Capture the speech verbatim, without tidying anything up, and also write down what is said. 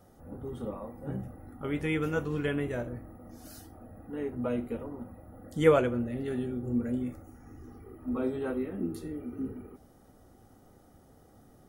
दूसरा होता है। अभी तो ये बंदा दूध लेने जा रहा है। नहीं बाइक कह रहा हूँ, ये वाले बंदे हैं जो जो घूम रहे हैं। ये बाइक जा रही है।